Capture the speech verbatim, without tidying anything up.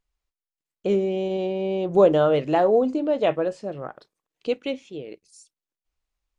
Eh, bueno, a ver, la última ya para cerrar. ¿Qué prefieres?